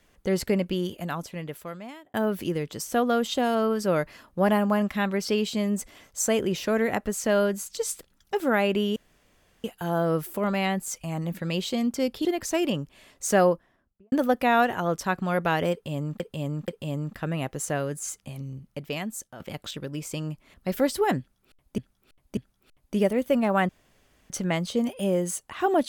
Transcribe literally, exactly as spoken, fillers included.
There's going to be an alternative format of either just solo shows or one-on-one conversations, slightly shorter episodes, just a variety of formats and information to keep it exciting. So be on the lookout. I'll talk more about it in in in coming episodes in advance of actually releasing my first one. The, the, the other thing I want to mention is how much